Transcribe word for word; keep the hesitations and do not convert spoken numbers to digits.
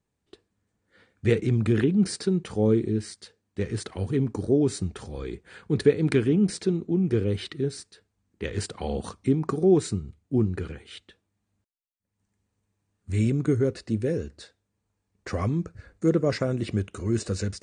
Wer im Geringsten treu ist, der ist auch im Großen treu, und wer im Geringsten ungerecht ist, der ist auch im Großen ungerecht. Wem gehört die Welt? Trump würde wahrscheinlich mit größter Selbstverständlichkeit